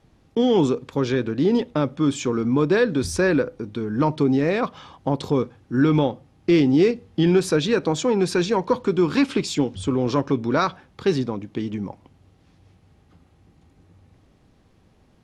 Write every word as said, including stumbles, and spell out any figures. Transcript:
onze projets de ligne, un peu sur le modèle de celle de l'Antonnière, entre Le Mans et Aigné. Il ne s'agit, attention, il ne s'agit encore que de réflexion, selon Jean-Claude Boulard, président du Pays du Mans.